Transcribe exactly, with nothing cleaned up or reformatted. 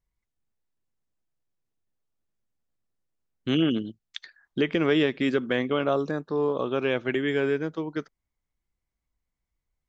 हम्म। लेकिन वही है कि जब बैंक में डालते हैं तो अगर एफडी भी कर देते हैं तो वो